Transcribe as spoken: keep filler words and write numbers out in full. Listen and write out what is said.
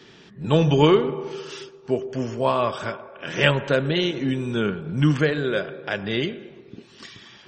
Nombreux pour pouvoir réentamer une nouvelle année,